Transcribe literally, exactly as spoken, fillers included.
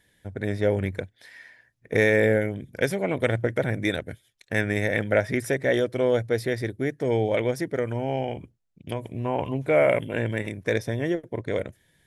Una experiencia única. Eh, eso con lo que respecta a Argentina, pues. En, en Brasil sé que hay otra especie de circuito o algo así, pero no, no, no, nunca me, me interesé en ello porque, bueno.